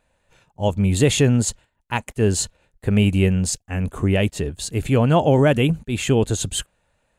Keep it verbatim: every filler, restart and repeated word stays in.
of musicians, actors, comedians, and creatives. If you're not already, be sure to subscribe